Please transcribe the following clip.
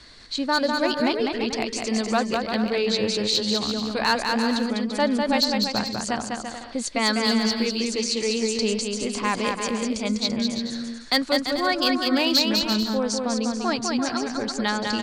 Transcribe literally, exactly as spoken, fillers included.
She found a great many pretexts in the rugged embrasures of Chillon for asking Winterbourne sudden questions about himself, his family, his previous history, his tastes, his habits, his intentions, and for throwing information upon corresponding points in her own personality